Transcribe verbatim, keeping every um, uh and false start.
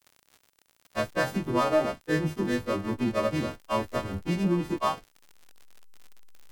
Està situada a l'extrem sud-est del nucli de la vila, al cementiri municipal.